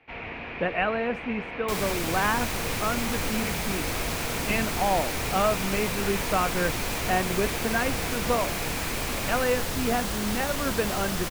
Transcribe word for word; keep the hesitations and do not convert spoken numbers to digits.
that L A F C is still the last undefeated team in all of Major League Soccer, and with tonight's result, L A F C has never been undefeated